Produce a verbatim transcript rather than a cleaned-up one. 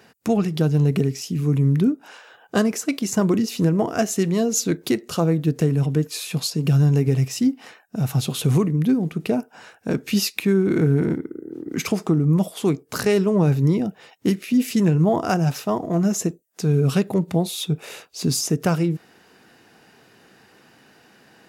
pour Les Gardiens de la Galaxie volume deux, un extrait qui symbolise finalement assez bien ce qu'est le travail de Tyler Bates sur ces Gardiens de la Galaxie, enfin sur ce volume deux en tout cas, euh, puisque euh, je trouve que le morceau est très long à venir, et puis finalement à la fin on a cette euh, récompense, ce, cette arrivée